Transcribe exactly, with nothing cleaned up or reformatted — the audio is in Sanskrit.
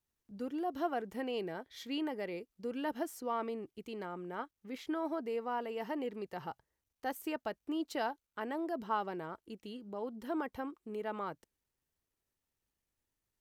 दुर्लभवर्धनेन श्रीनगरे दुर्लभस्वामिन् इति नाम्ना विष्णोः देवालयः निर्मितः, तस्य पत्नी च अनङ्गभावना इति बौद्धमठं निरमात्।